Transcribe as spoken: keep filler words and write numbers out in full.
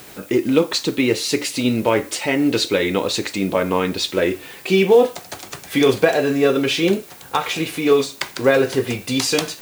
It looks to be a sixteen by ten display, not a sixteen by nine display. Keyboard feels better than the other machine, actually feels relatively decent.